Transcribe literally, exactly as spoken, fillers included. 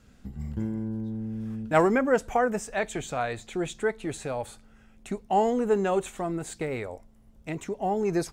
Now remember, as part of this exercise, to restrict yourselves to only the notes from the scale and to only this